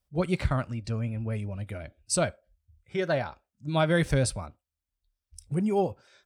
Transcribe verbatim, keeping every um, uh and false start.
what you're currently doing and where you want to go. So here they are. My very first one. When you're